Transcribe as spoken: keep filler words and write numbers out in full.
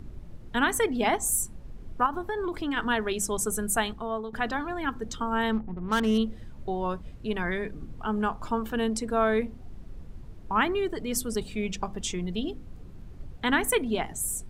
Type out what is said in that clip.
And I said yes, rather than looking at my resources and saying, oh, look, I don't really have the time or the money, or, you know, I'm not confident to go. I knew that this was a huge opportunity, and I said yes.